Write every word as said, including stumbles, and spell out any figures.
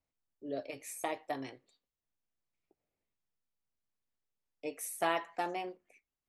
Lo, exactamente, exactamente.